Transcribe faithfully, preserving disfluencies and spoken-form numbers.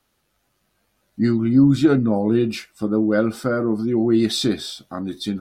You use your knowledge for the welfare of the Oasis and its